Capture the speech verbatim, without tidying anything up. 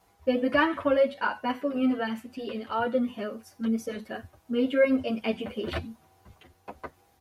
They began college at Bethel University in Arden Hills, Minnesota, majoring in education.